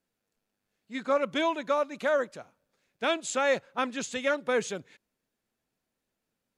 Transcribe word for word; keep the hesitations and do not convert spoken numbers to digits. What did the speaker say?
You've got to build a godly character. Don't say, I'm just a young person.